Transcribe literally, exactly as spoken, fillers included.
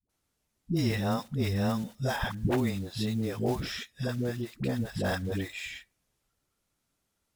Iha iha aḥebbuy-nsen iɣucc, amalih kan ad t-ɛemric.